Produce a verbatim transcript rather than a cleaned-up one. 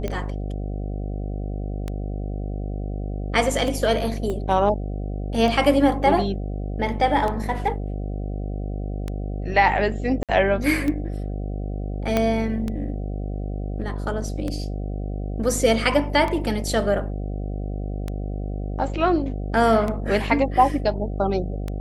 بتاعتك. عايزه اسالك سؤال اخير، خلاص. هي الحاجه دي مرتبه؟ قولي. مرتبه او مخده؟ لا بس انت قربت. أم... لا خلاص ماشي. بصي، هي الحاجه بتاعتي كانت شجره. اصلا اه والحاجة بتاعتي كانت بطانية.